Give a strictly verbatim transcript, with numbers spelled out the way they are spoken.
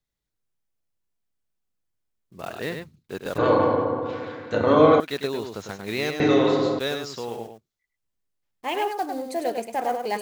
Vale, de terror. ¿Terror qué te gusta? ¿Sangriento, suspenso? A mí me gusta mucho lo que es terror clásico.